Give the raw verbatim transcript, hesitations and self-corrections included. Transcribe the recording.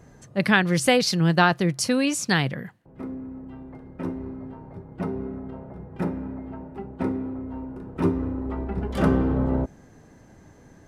A conversation with author Tui Snyder.